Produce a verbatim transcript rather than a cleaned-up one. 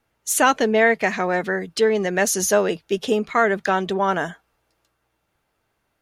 South America, however, during the Mesozoic became part of Gondwana.